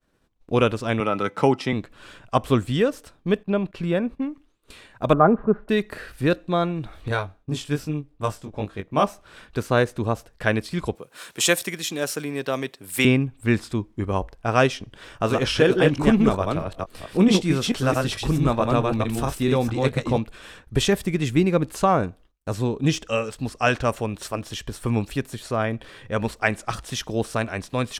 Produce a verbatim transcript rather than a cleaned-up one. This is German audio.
oder das ein oder andere Coaching absolvierst mit einem Klienten. Aber langfristig wird man ja nicht wissen, was du konkret machst. Das heißt, du hast keine Zielgruppe. Beschäftige dich in erster Linie damit, wen willst du überhaupt erreichen. Also erstelle einen Kundenavatar. Und nicht dieses klassische Kundenavatar, was mit fast jeder um die Ecke kommt. Beschäftige dich weniger mit Zahlen. Also nicht, äh, es muss Alter von zwanzig bis fünfundvierzig sein, er muss eins Komma achtzig groß sein, eins Komma neunzig